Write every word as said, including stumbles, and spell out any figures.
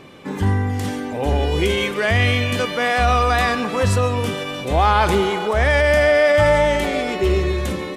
Oh, he rang the bell and whistled while he waited.